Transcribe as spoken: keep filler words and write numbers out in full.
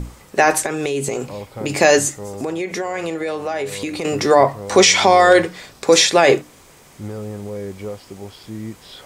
That's amazing, okay, because control. When you're drawing in real life, you can draw push hard, push light. Million way adjustable seats.